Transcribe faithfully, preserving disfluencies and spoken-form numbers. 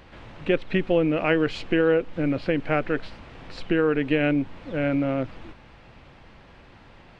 gets people in the Irish spirit and the Saint Patrick's spirit again, and uh,